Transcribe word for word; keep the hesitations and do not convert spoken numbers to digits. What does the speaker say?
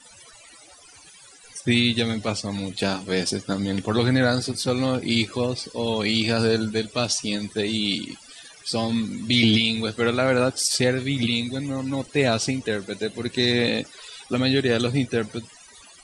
Sí, ya me pasó muchas veces también. Por lo general son son los hijos o hijas del, del paciente y son bilingües, pero la verdad ser bilingüe no, no te hace intérprete porque la mayoría de los intérpretes